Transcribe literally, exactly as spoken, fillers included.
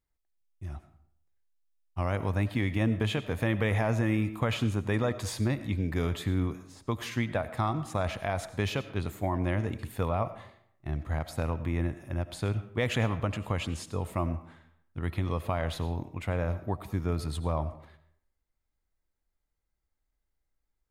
Yeah. All right. Well, thank you again, Bishop. If anybody has any questions that they'd like to submit, you can go to spokestreet.com slash ask bishop. There's a form there that you can fill out, and perhaps that'll be an, an episode. We actually have a bunch of questions still from the Rekindle a Fire, so we'll, we'll try to work through those as well.